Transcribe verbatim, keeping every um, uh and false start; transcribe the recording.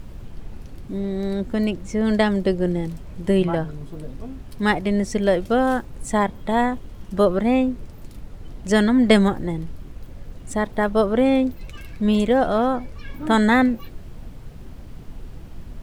Hmm, kunik sundam tugunan duilo. Mak din suloi bo sarta bobreng jonom demoknen. Sarta bobreng miro o tonan